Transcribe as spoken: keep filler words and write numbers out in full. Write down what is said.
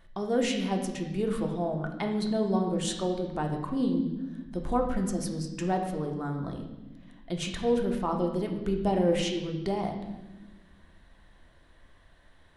Although she had such a beautiful home and was no longer scolded by the queen, the poor princess was dreadfully lonely, and she told her father that it would be better if she were dead.